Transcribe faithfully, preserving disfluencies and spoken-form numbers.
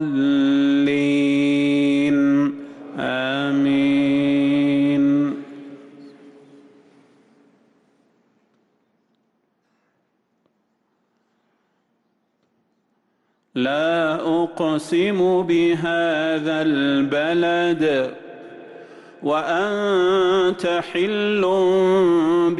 آمين. لا أقسم بهذا البلد وأنت حل